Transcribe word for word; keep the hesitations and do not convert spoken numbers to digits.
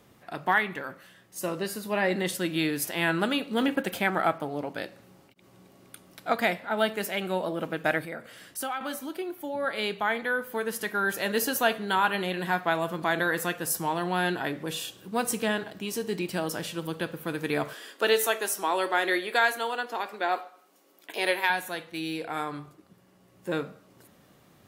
a binder. So this is what I initially used. And let me, let me put the camera up a little bit. Okay, I like this angle a little bit better here. So I was looking for a binder for the stickers, and this is like not an eight and a half by eleven binder. It's like the smaller one. I wish, once again, these are the details I should have looked up before the video, but it's like the smaller binder. You guys know what I'm talking about. And it has like the, um, the